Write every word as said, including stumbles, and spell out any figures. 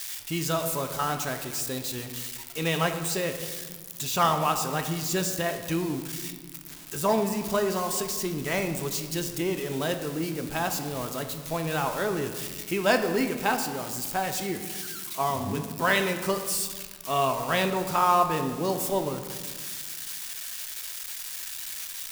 He's up for a contract extension. And then, like you said, Deshaun Watson, like he's just that dude. As long as he plays all sixteen games, which he just did and led the league in passing yards, like you pointed out earlier, he led the league in passing yards this past year. Um, with Brandon Cooks, uh, Randall Cobb, and Will Fuller.